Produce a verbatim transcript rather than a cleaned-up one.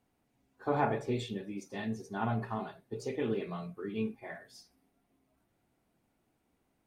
Cohabitation of these dens is not uncommon, particularly among breeding pairs.